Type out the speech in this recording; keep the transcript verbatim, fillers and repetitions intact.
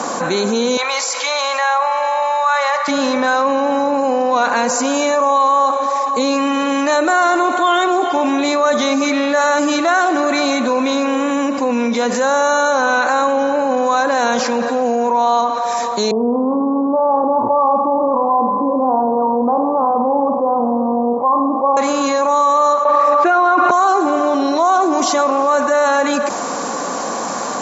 به مسكينا ويتيما وأسيرا إنما نطعمكم لوجه الله لا نريد منكم جزاء ولا شكورا إنا نخاف ربنا يوما عبوسا قمطريرا فوقاهم الله شر ذلك